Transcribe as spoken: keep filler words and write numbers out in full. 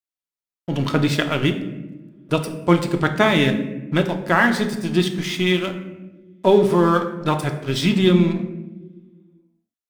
rondom Khadija Arib, dat politieke partijen met elkaar zitten te discussiëren over dat het presidium